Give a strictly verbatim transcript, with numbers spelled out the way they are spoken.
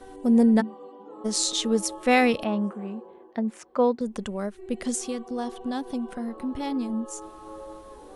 When the nun heard this, she was very angry and scolded the dwarf because he had left nothing for her companions.